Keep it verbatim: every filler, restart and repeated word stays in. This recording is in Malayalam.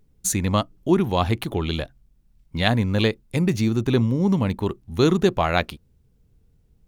സിനിമ ഒരു വഹയ്ക്ക് കൊള്ളില്ല. ഞാൻ ഇന്നലെ എന്റെ ജീവിതത്തിലെ മൂന്ന് മണിക്കൂർ വെറുതെ പാഴാക്കി.